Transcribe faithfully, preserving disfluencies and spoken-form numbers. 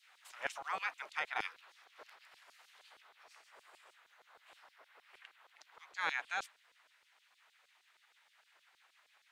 So just roll it and take it out. Okay, at this